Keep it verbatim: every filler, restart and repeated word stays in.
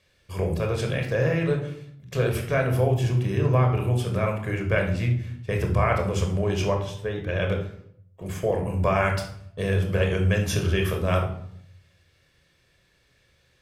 grond. Hè. Dat zijn echt hele kleine, kleine vogeltjes ook die heel laag bij de grond zijn. Daarom kun je ze bijna niet zien. Ze heet een baard omdat ze mooie zwarte strepen hebben. Conform een baard eh, bij een mensengezicht vandaan.